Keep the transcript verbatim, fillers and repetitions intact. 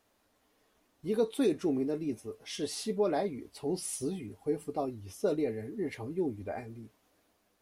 一个最著名的例子是希伯来语从死语恢复到以色列人日常用语的案例。